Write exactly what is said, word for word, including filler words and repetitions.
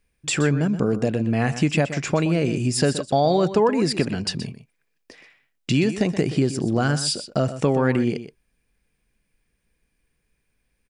to remember that in Matthew chapter twenty-eight, he says, all authority is given unto me. Do you think that he has less authority